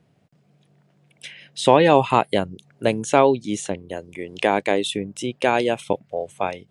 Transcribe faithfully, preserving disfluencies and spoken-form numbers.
所有客人另收以成人原價計算之加一服務費